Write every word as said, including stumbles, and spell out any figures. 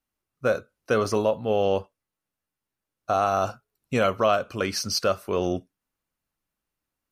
that there was a lot more, uh, you know, riot police and stuff will